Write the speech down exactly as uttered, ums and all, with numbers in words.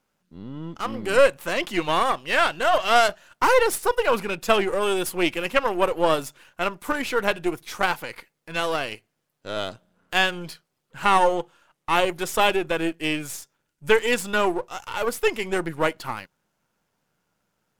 Mm-mm. I'm good. Thank you, Mom. Yeah, no, uh, I had a, something I was going to tell you earlier this week, and I can't remember what it was, and I'm pretty sure it had to do with traffic in L A Uh. And how I've decided that it is, there is no, I was thinking there'd be right time.